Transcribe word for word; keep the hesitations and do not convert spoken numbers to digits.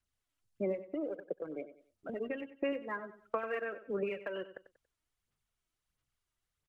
நினைத்து எடுத்துக்கொண்டேன். எங்களுக்கு நான் சகோதர ஊழியர்கள்